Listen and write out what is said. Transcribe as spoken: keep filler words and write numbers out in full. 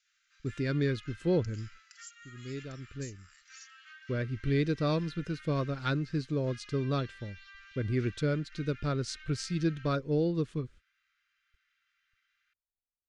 with the emirs before him, to the Maidan Plain, where he played at arms with his father and his lords till nightfall, when he returned to the palace preceded by all the